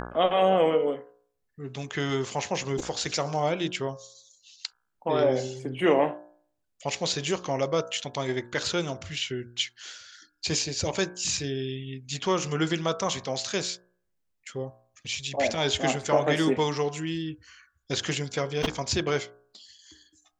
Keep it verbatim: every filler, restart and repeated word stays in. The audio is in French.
Ah ouais, ouais. Donc, euh, franchement, je me forçais clairement à aller, tu vois. Et, Ouais, euh, c'est dur, hein. franchement, c'est dur quand là-bas, tu t'entends avec personne. Et en plus, euh, tu... tu sais, c'est, c'est- en fait, c'est. Dis-toi, je me levais le matin, j'étais en stress, tu vois. Je me suis dit, Ouais, putain, est-ce que je ah, vais me c'est faire pas engueuler ou pas facile. aujourd'hui? Est-ce que je vais me faire virer? Enfin, tu sais, bref.